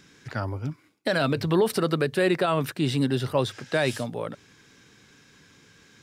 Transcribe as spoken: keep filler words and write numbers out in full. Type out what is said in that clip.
Kamer, hè? Ja, nou, met de belofte dat er bij Tweede Kamerverkiezingen dus een grootste partij kan worden.